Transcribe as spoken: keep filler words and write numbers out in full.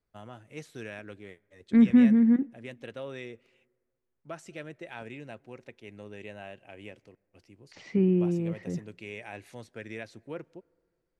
mamá. Eso era lo que habían hecho. Y Ujú, habían, ujú. habían tratado de básicamente abrir una puerta que no deberían haber abierto los tipos, Sí, básicamente sí. haciendo que Alphonse perdiera su cuerpo